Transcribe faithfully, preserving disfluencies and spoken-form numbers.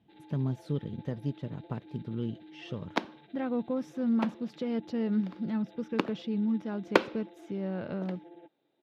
Asta măsură interzicerea partidului Șor. Dragocos m-a spus ceea ce ne-au spus, cred că și mulți alți experți